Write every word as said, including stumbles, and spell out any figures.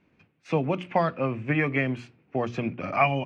So what's part of video games for sim? Oh,